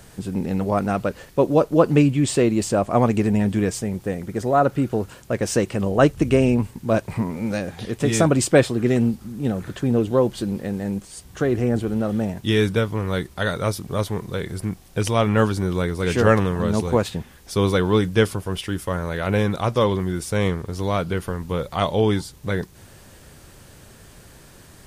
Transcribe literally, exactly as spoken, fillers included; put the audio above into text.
and, and whatnot. But but what what made you say to yourself, I want to get in there and do that same thing? Because a lot of people, like I say, can like the game, but it takes yeah. somebody special to get in, you know, between those ropes and, and, and trade hands with another man. Yeah, it's definitely like I got that's that's one, like it's, it's a lot of nervousness, like it's like sure. adrenaline rush, no like, question. So it's like really different from street fighting. Like I didn't, I thought it was gonna be the same. It's a lot different, but I always like.